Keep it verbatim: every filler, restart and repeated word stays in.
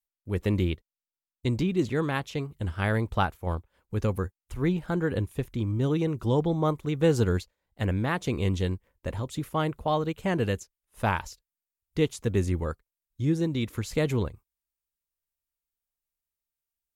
with Indeed. Indeed is your matching and hiring platform with over three hundred fifty million global monthly visitors and a matching engine that helps you find quality candidates fast. Ditch the busy work. Use Indeed for scheduling.